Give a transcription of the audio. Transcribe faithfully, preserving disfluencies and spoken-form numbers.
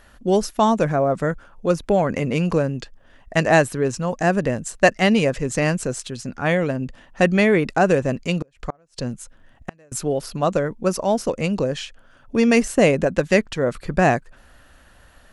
Wolfe's father, however, was born in England, and as there is no evidence that any of his ancestors in Ireland had married other than English Protestants, and as Wolfe's mother was also English, we may say that the victor of Quebec